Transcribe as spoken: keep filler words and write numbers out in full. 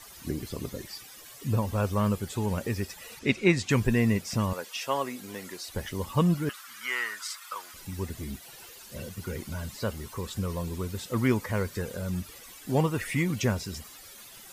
Mingus on the bass. Not a bad lineup at all, that, is it? It is jumping in. It's our Charlie Mingus special. one hundred years old he would have been, uh, the great man. Sadly, of course, no longer with us. A real character. Um, one of the few jazzers